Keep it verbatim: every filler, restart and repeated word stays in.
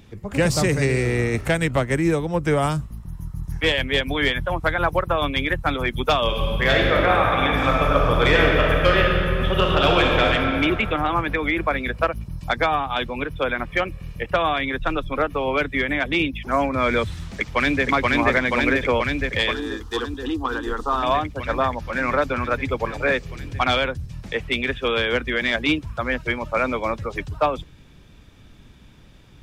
¿Qué haces, eh, Canepa, querido? ¿Cómo te va? Bien, bien, muy bien. Estamos acá en la puerta donde ingresan los diputados. Pegadito acá, ingresan las otras autoridades, los asesores. Nosotros a la vuelta, en minutitos nada más me tengo que ir para ingresar acá al Congreso de la Nación. Estaba ingresando hace un rato Berti Venegas Lynch, ¿no? Uno de los exponentes máximos acá en el Congreso exponentes, el, del oficialismo de la Libertad Avanza. Charlábamos con él un rato, en un ratito por las redes. Van a ver este ingreso de Berti Venegas Lynch. También estuvimos hablando con otros diputados.